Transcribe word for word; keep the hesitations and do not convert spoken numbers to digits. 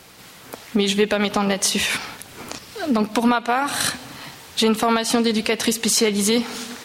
Mais je ne vais pas m'étendre là-dessus. Donc pour ma part, j'ai une formation d'éducatrice spécialisée